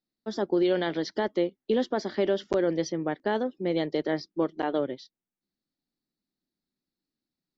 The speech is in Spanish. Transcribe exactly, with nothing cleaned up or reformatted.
Todos acudieron al rescate y los pasajeros fueron desembarcados mediante transbordadores.